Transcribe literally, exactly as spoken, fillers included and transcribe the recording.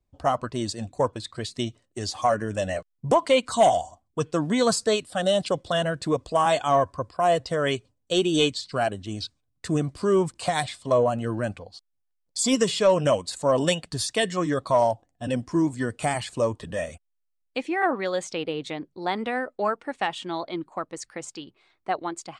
properties in Corpus Christi is harder than ever. Book a call with the Real Estate Financial Planner to apply our proprietary eighty-eight strategies to improve cash flow on your rentals. See the show notes for a link to schedule your call and improve your cash flow today. If you're a real estate agent, lender, or professional in Corpus Christi that wants to